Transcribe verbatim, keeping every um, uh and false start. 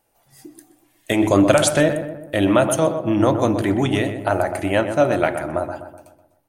En contraste, el macho no contribuye a la crianza de la camada.